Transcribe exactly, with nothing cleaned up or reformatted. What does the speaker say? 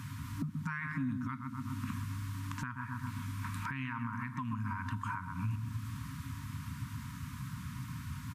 ใต้คือก็จะพยายามมาให้ตรงเวลาทุกครั้ง